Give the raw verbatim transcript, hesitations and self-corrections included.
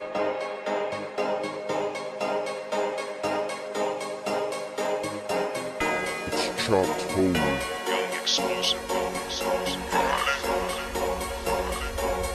It's chopped whole. Young exclusive.